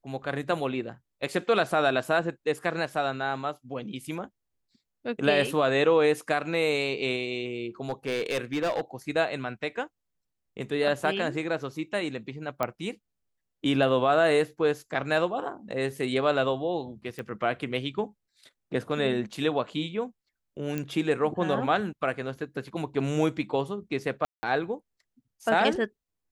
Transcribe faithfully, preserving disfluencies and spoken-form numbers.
como carnita molida, excepto la asada. La asada es carne asada nada más, buenísima. Ok. La de suadero es carne eh, como que hervida o cocida en manteca. Entonces ya la sacan Ok. así grasosita y le empiezan a partir. Y la adobada es pues carne adobada. Eh, se lleva el adobo que se prepara aquí en México, que es con el chile guajillo, un chile rojo Ya. normal para que no esté así como que muy picoso, que sepa algo, Ok, sal, eso